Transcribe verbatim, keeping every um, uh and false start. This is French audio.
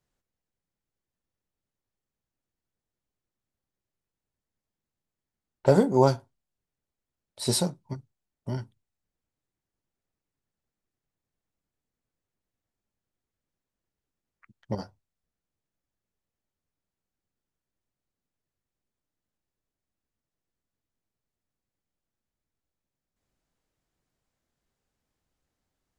T'as vu? Ouais, c'est ça. Ouais. Ouais. Ouais.